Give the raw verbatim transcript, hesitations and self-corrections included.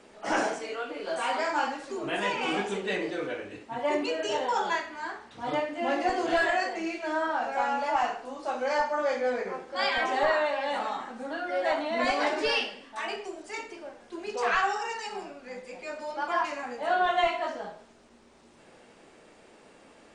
नाही तुमच्या ह्याच्यावर करायचे. म्हणजे तुझ्याकडे तीन चांगले हात, तू सगळे आपण वेगळं वेगळं. आणि तुमचे तुम्ही चार वगैरे नाही म्हणून द्यायचे किंवा दोन पण नाही.